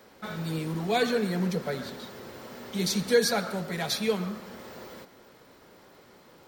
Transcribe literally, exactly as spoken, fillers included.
Ni uruguayo ni de muchos países. Y existió esa cooperación